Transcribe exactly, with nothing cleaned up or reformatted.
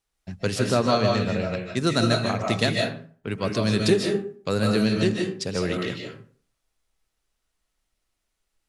പരിശുദ്ധാത്മാവ് എന്നെ നിറയണമേ. ഇത് തന്നെ പ്രാർത്ഥിക്കാൻ ഒരു പത്ത് മിനിറ്റ് പതിനഞ്ച് മിനിറ്റ് ചെലവഴിക്കുക.